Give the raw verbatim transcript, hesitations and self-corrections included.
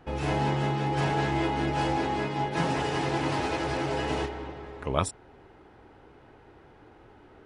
Класс.